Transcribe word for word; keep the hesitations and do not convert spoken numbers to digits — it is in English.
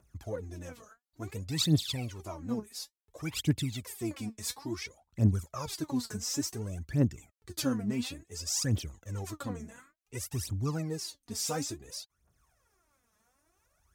important than ever. When conditions change without notice, quick strategic thinking is crucial. And with obstacles consistently impending, determination is essential in overcoming them. It's this willingness, decisiveness,